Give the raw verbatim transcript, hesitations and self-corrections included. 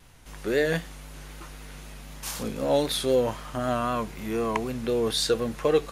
We also have your Windows seven protocol.